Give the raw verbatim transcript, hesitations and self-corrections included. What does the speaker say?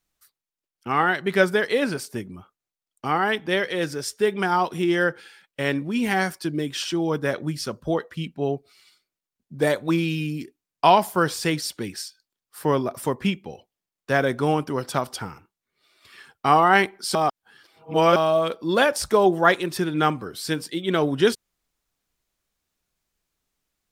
All right, because there is a stigma. All right, there is a stigma out here, and we have to make sure that we support people, that we offer safe space for, for people that are going through a tough time. All right, so uh, let's go right into the numbers, since, you know, just